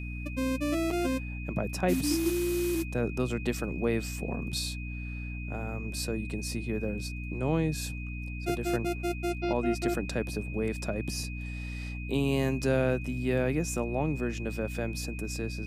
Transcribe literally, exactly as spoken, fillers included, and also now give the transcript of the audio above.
And by types, th those are different waveforms. Um, so you can see here there's noise, so different, all these different types of wave types. And uh, the uh, I guess the long version of F M synthesis is